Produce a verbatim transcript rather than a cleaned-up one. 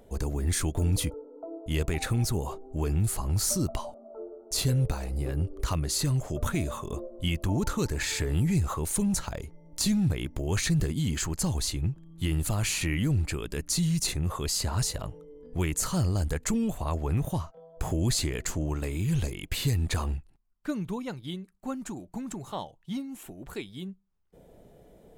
我的文书工具，也被称作文房四宝。千百年，它们相互配合，以独特的神韵和风采，精美博深的艺术造型，引发使用者的激情和遐想，为灿烂的中华文化谱写出累累篇章。更多样音，关注公众号“音符配音”。